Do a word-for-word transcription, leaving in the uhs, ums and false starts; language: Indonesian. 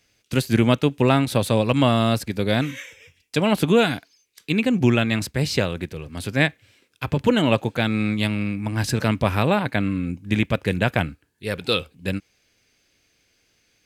Terus di rumah tuh pulang sosok lemes gitu kan. Cuman maksud gue ini kan bulan yang spesial gitu loh. Maksudnya apapun yang lo lakukan yang menghasilkan pahala akan dilipat gandakan. Iya betul. Dan